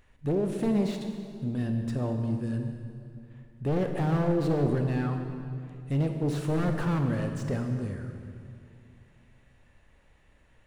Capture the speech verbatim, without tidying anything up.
"They were finished," the men tell me then. "Their hour was over now, and it was for our comrades down there."